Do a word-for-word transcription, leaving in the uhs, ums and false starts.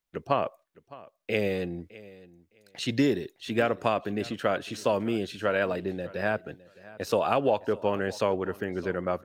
a pop. And she did it. She got a pop, and then she tried, she saw me and she tried to act like it didn't have to happen. And so I walked up on her and saw her with her fingers in her mouth.